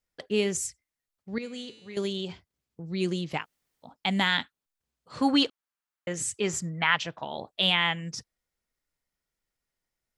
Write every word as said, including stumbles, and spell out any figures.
is really, really, really valuable, and that who we are is, is magical. And